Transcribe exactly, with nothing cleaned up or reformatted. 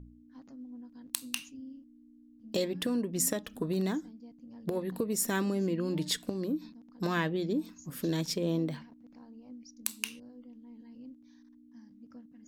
Ebitundu bisatu ku bina bw'obikubisaamu emirundi kikumi mu abiri ofuna kyenda.